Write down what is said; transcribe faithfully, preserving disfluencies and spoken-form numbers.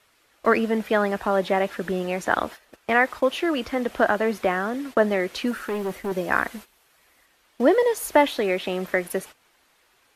or even feeling apologetic for being yourself. In our culture, we tend to put others down when they're too free with who they are. Women especially are shamed for existing